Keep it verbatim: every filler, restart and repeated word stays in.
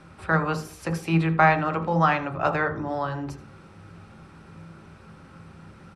for it was succeeded by a notable line of other molens